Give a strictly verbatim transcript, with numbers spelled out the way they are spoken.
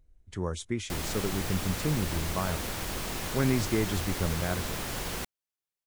to our species so that we can continue being viable. When these gauges become inadequate,